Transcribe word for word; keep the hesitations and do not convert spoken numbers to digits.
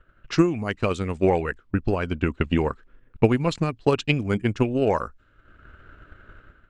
"True, my cousin of Warwick," replied the Duke of York, "but we must not plunge England into war."